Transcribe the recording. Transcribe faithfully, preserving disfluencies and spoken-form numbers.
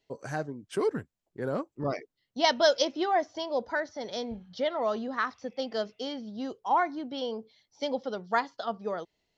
having children, you know? Right. Yeah, but if you're a single person in general, you have to think of, is you, are you being single for the rest of your life?